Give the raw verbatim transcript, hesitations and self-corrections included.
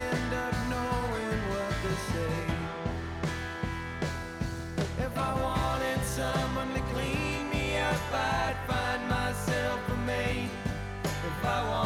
end up knowing what they say. If I wanted someone to clean me up, I'd find myself a mate. If I